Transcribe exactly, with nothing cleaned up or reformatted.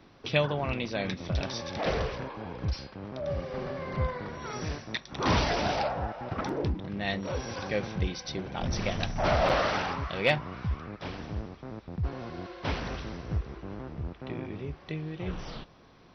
Kill the one on his own first. And then go for these two back together. There we go. Do-do-do-do.